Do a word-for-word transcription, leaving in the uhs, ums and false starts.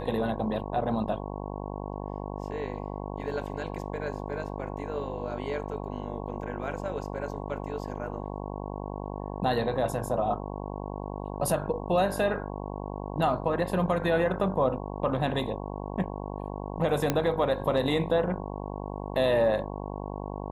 que le iban a cambiar, a remontar. Sí, y de la final, ¿qué esperas? ¿Esperas partido abierto como contra el Barça o esperas un partido cerrado? No, yo creo que va a ser cerrado. O sea, pu- puede ser, no, podría ser un partido abierto por, por Luis Enrique, pero siento que por, el- por el Inter, eh,